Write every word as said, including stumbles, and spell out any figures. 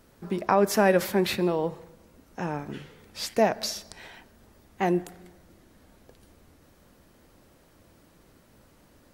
Be outside of functional um, steps. And